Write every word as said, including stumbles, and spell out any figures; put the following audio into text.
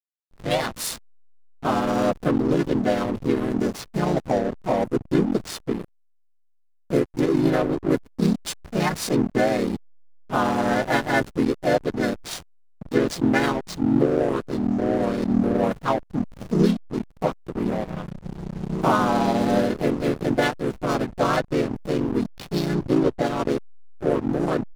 gas uh, from living down here in this hellhole called the Dumosphere. It, you know, with each passing day, uh, as the evidence just mounts more and more and more how completely fucked we are. Uh, and, and, and that there's not a goddamn thing we can do about it, or more